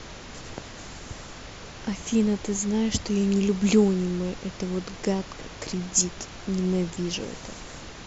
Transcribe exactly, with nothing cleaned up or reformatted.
афина ты знаешь что я не люблю аниме это вот гадко кредит ненавижу это